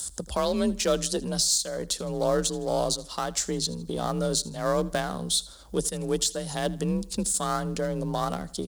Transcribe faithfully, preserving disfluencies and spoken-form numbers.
the Parliament judged it necessary to enlarge the laws of high treason beyond those narrow bounds within which they had been confined during the monarchy,